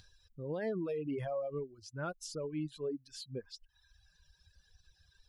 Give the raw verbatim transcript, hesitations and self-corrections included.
The landlady, however, was not so easily dismissed.